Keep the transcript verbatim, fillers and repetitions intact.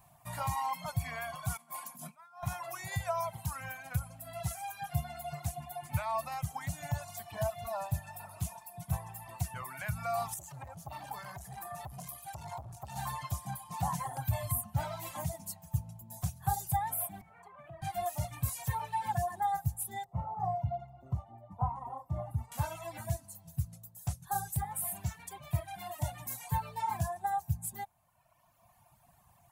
come again. Now that we are friends, now that we're together, don't let love slip away. While this moment holds us together, don't let our love slip away. While this moment holds us together, don't let our love slip away.